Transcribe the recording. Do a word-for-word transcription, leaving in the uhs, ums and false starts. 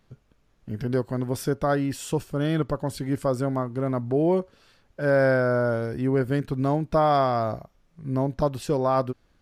Entendeu? Quando você tá aí sofrendo para conseguir fazer uma grana boa é, e o evento não tá, não tá do seu lado